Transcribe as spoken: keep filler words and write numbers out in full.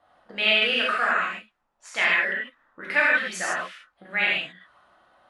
The man gave a cry, staggered, recovered himself, and ran.